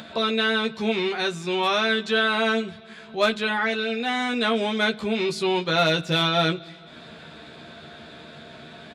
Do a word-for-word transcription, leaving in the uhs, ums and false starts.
خلقناكم أزواجا وجعلنا نومكم سباتا